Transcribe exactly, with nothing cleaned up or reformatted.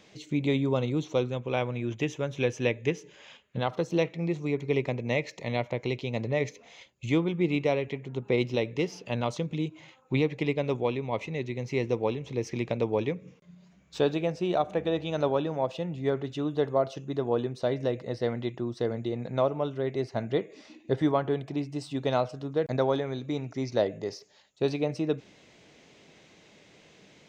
which video you want to use. For example, I want to use this one, so let's select this, and after selecting this we have to click on the next, and after clicking on the next you will be redirected to the page like this. And now simply we have to click on the volume option, as you can see as the volume. So let's click on the volume. So as you can see, after clicking on the volume option, you have to choose that what should be the volume size, like seventy-two, seventy, and normal rate is one hundred. If you want to increase this, you can also do that, and the volume will be increased like this. So as you can see, the